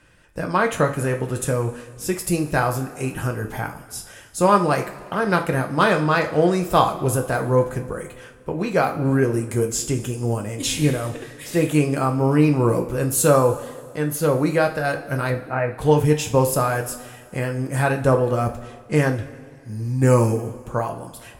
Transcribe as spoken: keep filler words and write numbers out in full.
that my truck is able to tow sixteen thousand eight hundred pounds. So I'm like, I'm not going to have, my, my only thought was that that rope could break. But we got really good stinking one inch, you know, stinking uh, marine rope. And so, and so we got that, and I, I clove hitched both sides and had it doubled up, and no problems.